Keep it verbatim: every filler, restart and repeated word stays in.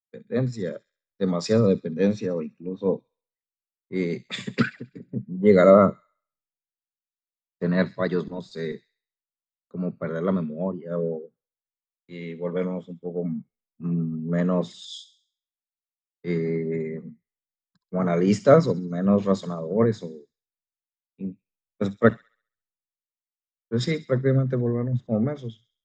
dependencia, demasiada dependencia o incluso eh, llegar a tener fallos, no sé, como perder la memoria o eh, volvernos un poco mm, menos eh, como analistas o menos razonadores o in- pues, prac- pues sí, prácticamente volvernos como mensos.